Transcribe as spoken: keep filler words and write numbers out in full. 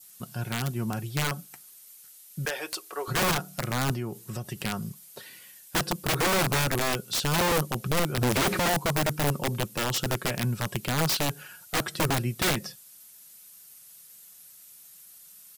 Radio Maria bij het programma Radio Vaticaan. Het programma waar we samen opnieuw een blik mogen werpen op de pauselijke en Vaticaanse actualiteit.